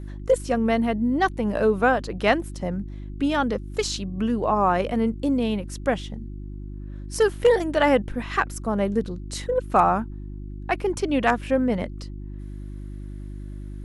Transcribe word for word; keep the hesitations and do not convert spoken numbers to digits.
This young man had nothing overt against him, beyond a fishy blue eye and an inane expression. So, feeling that I had perhaps gone a little too far, I continued after a minute.